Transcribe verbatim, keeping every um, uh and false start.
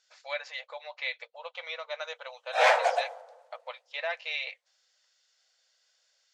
fuerza, y es como que te juro que me dieron ganas de preguntarle a cualquiera que